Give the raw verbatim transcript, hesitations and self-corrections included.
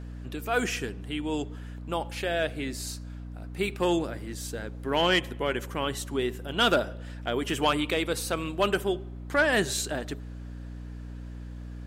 devotion. He will not share his uh, people, uh, his uh, bride, the bride of Christ, with another, uh, which is why he gave us some wonderful prayers uh, to